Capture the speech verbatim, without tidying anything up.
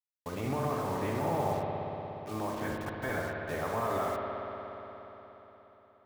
Unimos, nos unimos, no sé, espera, llegamos a hablar.